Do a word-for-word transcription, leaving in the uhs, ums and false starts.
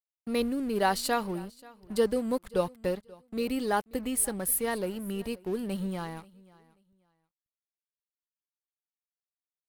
ਮੈਨੂੰ ਨਿਰਾਸ਼ਾ ਹੋਈ ਜਦੋਂ ਮੁੱਖ ਡਾਕਟਰ ਮੇਰੀ ਲੱਤ ਦੀ ਸਮੱਸਿਆ ਲਈ ਮੇਰੇ ਕੋਲ ਨਹੀਂ ਆਇਆ।